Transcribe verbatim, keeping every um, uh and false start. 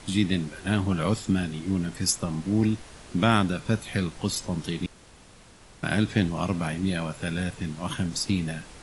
مسجد بناه العثمانيون في اسطنبول بعد فتح القسطنطينية ألف وأربعمائة وثلاث وخمسين